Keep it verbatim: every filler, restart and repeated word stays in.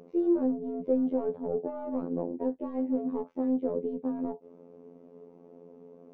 斯文現正在土瓜灣龍德街勸學生早啲返屋